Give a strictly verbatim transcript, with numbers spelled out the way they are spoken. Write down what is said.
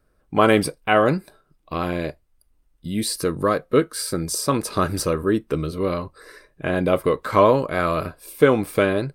My name's Aaron. I used to write books and sometimes I read them as well. And I've got Carl, our film fan,